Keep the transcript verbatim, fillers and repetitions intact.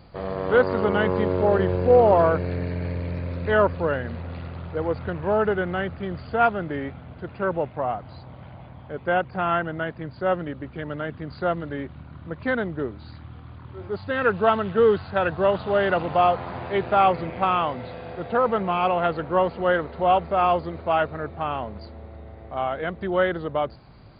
This is a nineteen forty-four airframe that was converted in nineteen seventy to turboprops. At that time, in nineteen seventy, it became a nineteen seventy McKinnon Goose. The standard Grumman Goose had a gross weight of about eight thousand pounds. The turbine model has a gross weight of twelve thousand five hundred pounds. Uh, empty weight is about